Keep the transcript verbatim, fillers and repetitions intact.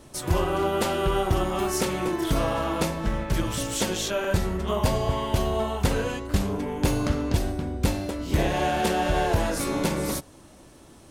Z łaski trwa, już przyszedł nowy król. Jezus.